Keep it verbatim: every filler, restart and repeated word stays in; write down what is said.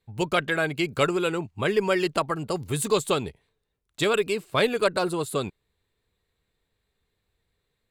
డబ్బు కట్టడానికి గడువులను మళ్లీ మళ్లీ తప్పడంతో విసుగొస్తోంది. చివరికి ఫైన్లు కట్టాల్సి వస్తోంది.